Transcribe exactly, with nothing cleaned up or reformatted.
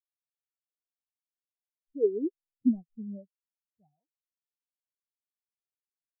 Two, connecting with self.